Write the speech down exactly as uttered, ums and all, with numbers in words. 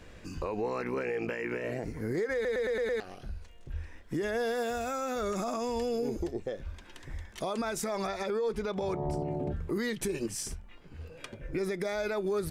Award winning, baby. It is. Yeah. All my songs, I wrote it about real things. There's a guy that was